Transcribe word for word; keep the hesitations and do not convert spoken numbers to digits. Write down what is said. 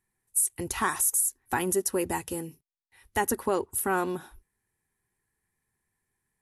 and tasks finds its way back in. That's a quote from